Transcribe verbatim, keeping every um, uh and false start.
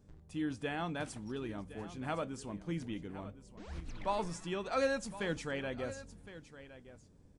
Tears down. That's really unfortunate. How about this one? Please be a good one. Balls of Steel. Okay, that's a fair trade, I guess.